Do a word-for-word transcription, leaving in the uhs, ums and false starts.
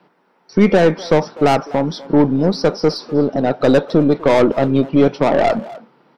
Three types of platforms proved most successful and are collectively called a nuclear triad.